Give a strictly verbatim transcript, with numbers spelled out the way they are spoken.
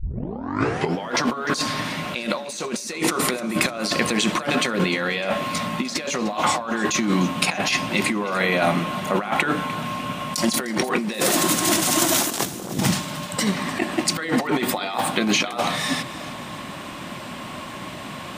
the larger birds, and also it's safer for them because if there's a predator in the area, these guys are a lot harder to catch if you are a, um, a raptor. It's very important that it's very important they fly off in the shot.